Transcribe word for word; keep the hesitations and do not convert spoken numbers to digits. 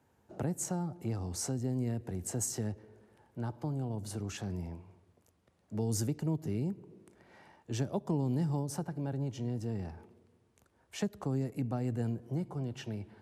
Predsa jeho sedenie pri ceste naplnilo vzrušením. Bol zvyknutý, že okolo neho sa takmer nič nedeje. Všetko je iba jeden nekonečný